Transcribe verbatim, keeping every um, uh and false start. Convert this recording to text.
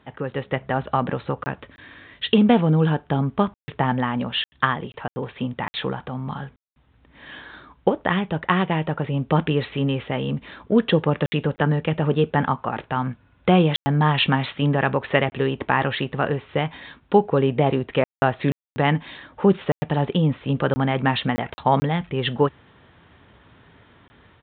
elköltöztette az abroszokat, s én bevonulhattam papírtámlányos, állítható színtársulatommal. Ott álltak, ágáltak az én papírszínészeim, úgy csoportosítottam őket, ahogy éppen akartam, teljesen más-más színdarabok szereplőit párosítva össze, pokoli derűt kell a szülőben, hogy szerepel az én színpadomon egymás mellett Hamlet és Goethe.